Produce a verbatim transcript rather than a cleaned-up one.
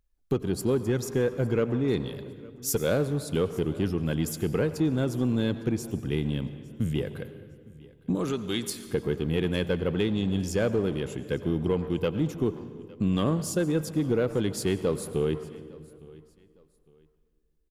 Потрясло дерзкое ограбление, сразу с легкой руки журналистской братьи, названное преступлением века. Может быть, в какой-то мере на это ограбление нельзя было вешать такую громкую табличку, но советский граф Алексей Толстой